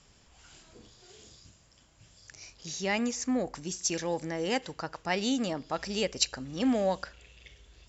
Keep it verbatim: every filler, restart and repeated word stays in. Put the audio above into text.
я не смог ввести ровно эту как по линиям по клеточкам не мог